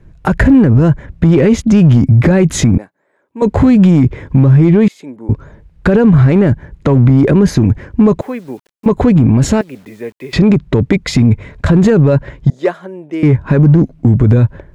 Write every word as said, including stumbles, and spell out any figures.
ꯑꯈꯟꯅꯕ P H ꯗꯤꯒꯤ ꯒꯥꯏꯗꯁꯤꯡꯅ ꯃꯈꯣꯏꯒꯤ ꯃꯍꯩꯔꯣꯏꯁꯤꯡꯕꯨ ꯀꯔꯝ ꯍꯥꯏꯅ ꯇꯧꯕꯤ ꯑꯃꯁꯨꯡ ꯃꯈꯣꯏꯕꯨ ꯃꯈꯣꯏꯒꯤ ꯃꯁꯥꯒꯤ ꯗꯤꯖꯔꯇꯦꯁꯟꯒꯤ ꯇꯣꯄꯤꯛꯁꯤꯡ ꯈꯟꯖꯕ ꯌꯥꯍꯟꯗꯦ ꯍꯥꯏꯕꯗꯨ ꯎꯕꯗ